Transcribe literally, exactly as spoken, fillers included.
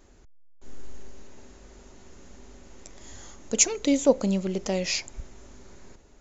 почему ты из okko не вылетаешь